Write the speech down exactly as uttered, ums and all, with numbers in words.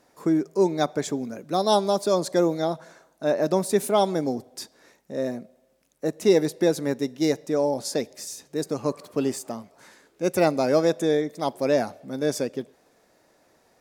sju unga personer. Bland annat så önskar unga, eh, de ser fram emot eh, ett tv-spel som heter G T A sex. Det står högt på listan. Det trendar, jag vet knappt vad det är, men det är säkert.